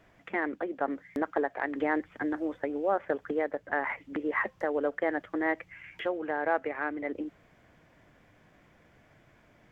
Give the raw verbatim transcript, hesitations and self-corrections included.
كان أيضا نقلت عن جانتس أنه سيواصل قيادة حزبه حتى ولو كانت هناك جولة رابعة من الانتخابات.